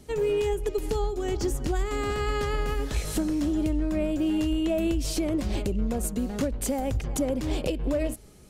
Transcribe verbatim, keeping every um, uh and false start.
Areas that before were just black from heat and radiation. It must be protected. It wears